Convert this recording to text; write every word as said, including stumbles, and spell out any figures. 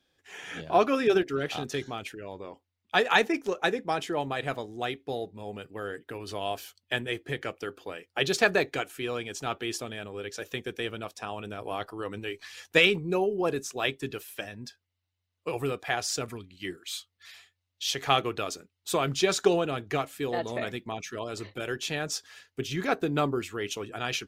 Yeah. I'll go the other direction uh, and take Montreal, though. I, I think I think Montreal might have a light bulb moment where it goes off and they pick up their play. I just have that gut feeling. It's not based on analytics. I think that they have enough talent in that locker room, and they they know what it's like to defend over the past several years. Chicago doesn't. So I'm just going on gut feel That's alone. Fair. I think Montreal has a better chance. But you got the numbers, Rachel, and I should